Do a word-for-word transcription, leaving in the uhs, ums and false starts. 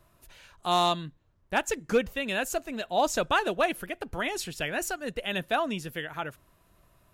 Um, that's a good thing, and that's something that also, by the way, forget the brands for a second. That's something that the N F L needs to figure out how to